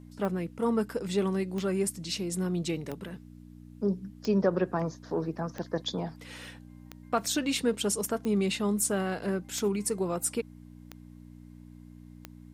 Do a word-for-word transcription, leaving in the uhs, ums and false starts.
Prawnej Promyk w Zielonej Górze jest dzisiaj z nami. Dzień dobry. Dzień dobry Państwu, witam serdecznie. Patrzyliśmy przez ostatnie miesiące przy ulicy Głowackiej